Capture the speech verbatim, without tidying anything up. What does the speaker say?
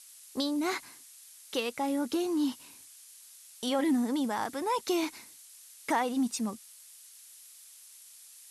みんな警戒を厳に。夜の海は危ないけ、帰り道も